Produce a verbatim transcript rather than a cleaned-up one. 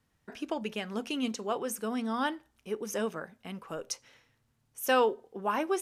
People began looking into what was going on, it was over, end quote. So why was